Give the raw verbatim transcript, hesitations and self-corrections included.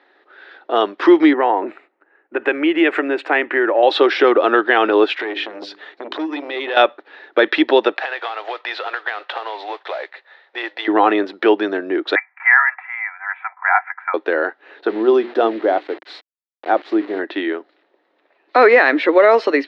Um, prove me wrong. That the media from this time period also showed underground illustrations, completely made up by people at the Pentagon of what these underground tunnels looked like. The, the Iranians building their nukes. I guarantee you there are some graphics out there. Some really dumb graphics. Absolutely guarantee you. Oh yeah, I'm sure. What else are these